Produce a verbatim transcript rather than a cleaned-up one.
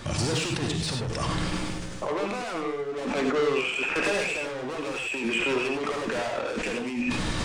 Zresztą tydzień, sobota. Oglądałem, dlatego pytania chciałem oglądać, gdyż mój kolega telewizji